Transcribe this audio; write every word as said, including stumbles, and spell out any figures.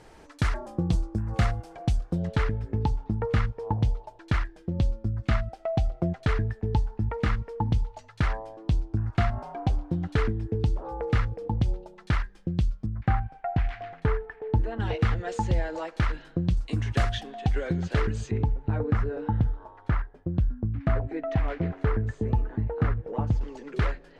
Then I, I must say I liked the introduction to drugs I received. I was a, a good target for the scene. I, I blossomed into a